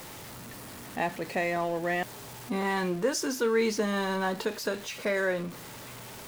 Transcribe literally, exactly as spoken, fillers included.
applique all around. And this is the reason I took such care in